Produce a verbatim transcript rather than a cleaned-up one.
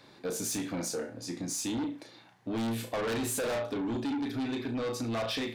That's the sequencer. As you can see, we've already set up the routing between Liquid Notes and Logic.